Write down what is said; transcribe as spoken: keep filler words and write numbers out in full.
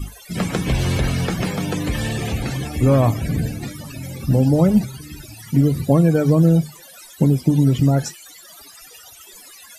So, moin moin, liebe Freunde der Sonne und des guten Geschmacks.